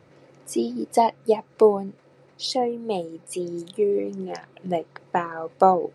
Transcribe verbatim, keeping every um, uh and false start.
自責日半，須眉至於壓力爆煲